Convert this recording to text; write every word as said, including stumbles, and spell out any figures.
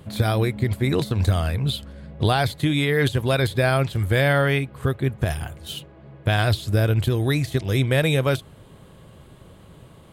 That's how it can feel sometimes. The last two years have led us down some very crooked paths. Paths that until recently many of us